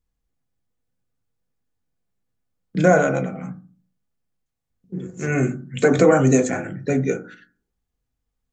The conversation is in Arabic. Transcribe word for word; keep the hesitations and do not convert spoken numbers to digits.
لا لا لا لا لا. امم محتاج محتاج واحد مدافع، انا محتاج